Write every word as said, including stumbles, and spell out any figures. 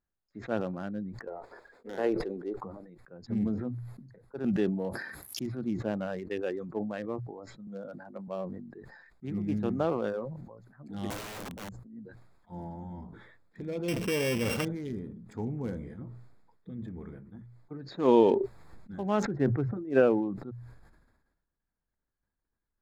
지사가 많으니까 자기 정도 있고 하니까 전문성 음. 그런데 뭐 기술 이사나 이래가 연봉 많이 받고 왔으면 하는 마음인데 미국이 음. 좋나 봐요. 뭐 한국이 아. 좋습니다. 어, 필라델피아가 살기 좋은 모양이에요. 어떤지 모르겠네. 그렇죠. 네. 토마스 제퍼슨이라고